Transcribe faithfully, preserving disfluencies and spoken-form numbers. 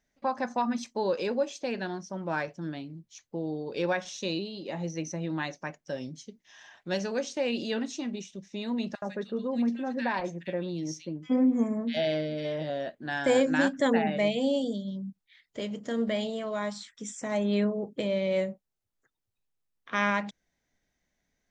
De qualquer forma, tipo, eu gostei da Mansão Bly também. Tipo, eu achei a Residência Rio mais impactante, mas eu gostei. E eu não tinha visto o filme, então foi tudo muito novidade pra mim, assim, Uhum. é, na, na Teve série. também, teve também, eu acho que saiu é, a